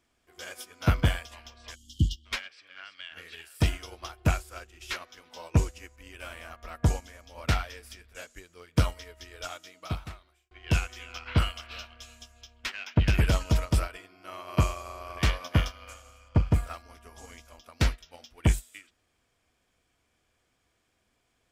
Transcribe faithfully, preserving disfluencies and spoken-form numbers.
Na média, merecia uma taça de champ e um colo de piranha pra comemorar esse trap doidão e virado em Bahamas. Virado em Bahamas. Viramos transarina. Tá muito ruim, então tá muito bom por isso.